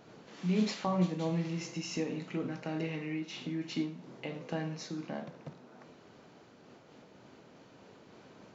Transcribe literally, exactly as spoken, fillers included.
Names found in The nominees' list This Year include Natalie Hennedige YOU Jin and Tan Soo NAN